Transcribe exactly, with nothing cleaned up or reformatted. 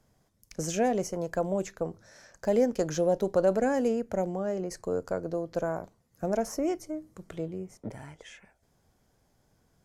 Сжались они комочком, коленки к животу подобрали и промаялись кое-как до утра. А на рассвете поплелись дальше.